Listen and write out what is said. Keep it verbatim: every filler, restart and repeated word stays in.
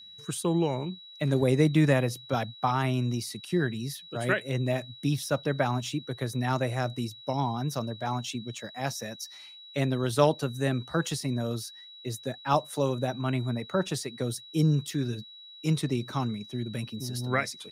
for so long. And the way they do that is by buying these securities, right? right? And that beefs up their balance sheet because now they have these bonds on their balance sheet, which are assets. And the result of them purchasing those is the outflow of that money when they purchase it goes into the into the economy through the banking system. Right. Basically.